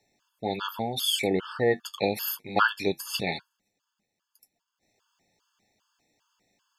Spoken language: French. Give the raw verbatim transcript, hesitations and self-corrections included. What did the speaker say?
On avance sur le State of Midlothian.